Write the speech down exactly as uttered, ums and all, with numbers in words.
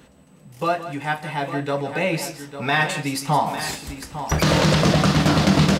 But you have to have your double bass match these toms.